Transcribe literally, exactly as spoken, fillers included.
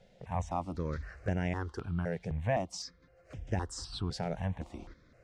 El Salvador than I am to American vets, that's suicidal empathy.